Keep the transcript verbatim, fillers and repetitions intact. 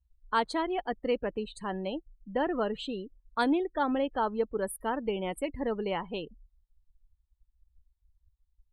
आचार्य अत्रे प्रतिष्ठानने दरवर्षी अनिल कांबळे काव्य पुरस्कार देण्याचे ठरवले आहे.